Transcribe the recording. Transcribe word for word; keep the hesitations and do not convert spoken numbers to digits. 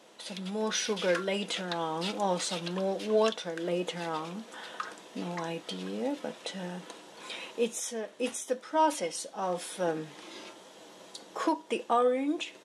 some more sugar later on, or some more water later on. No idea, but uh, it's uh, it's the process of um, cook the orange